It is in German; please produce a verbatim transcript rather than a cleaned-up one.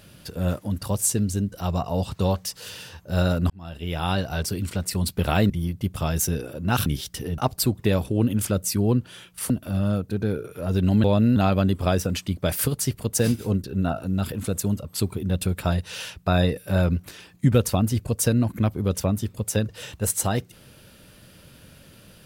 Äh, und trotzdem sind aber auch dort äh, nochmal real, also inflationsbereinigt, die, die Preise nach nicht. Abzug der hohen Inflation, von, äh, also nominal waren die Preisanstieg bei vierzig Prozent und na, nach Inflationsabzug in der Türkei bei ähm, über zwanzig Prozent, noch knapp über zwanzig Prozent. Das zeigt